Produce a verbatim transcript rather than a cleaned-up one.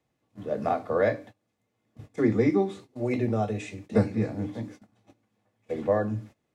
Is that not correct? Three legals? We do not issue T. Yeah, I think so. Beg your pardon?